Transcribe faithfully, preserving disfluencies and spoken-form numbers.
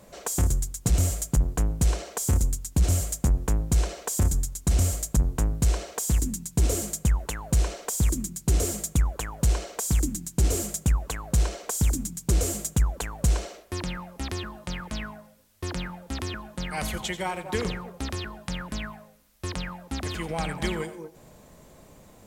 That's what you gotta do if you wanna do it.